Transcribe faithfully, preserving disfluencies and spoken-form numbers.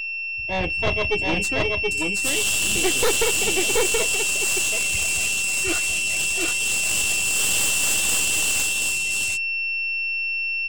Uh, fuck up his windscreen? Fuck up his windscreen?